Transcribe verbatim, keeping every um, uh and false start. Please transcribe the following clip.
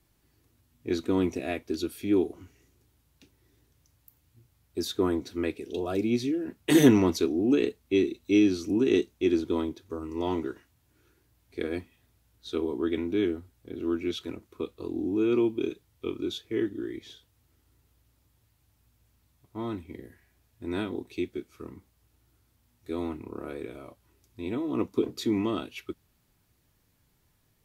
is going to act as a fuel. It's going to make it light easier, and once it lit, it is lit, it is going to burn longer. Okay, so what we're going to do is we're just going to put a little bit of this hair grease on here, and that will keep it from going right out. You don't want to put too much, but